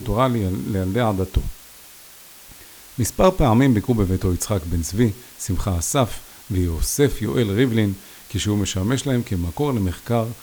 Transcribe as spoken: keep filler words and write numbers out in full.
תורה לילדי עדתו. מספר פעמים ביקרו בביתו יצחק בן צבי, שמחה אסף ויוסף יואל ריבלין, כשהוא משמש להם כמקור למחקר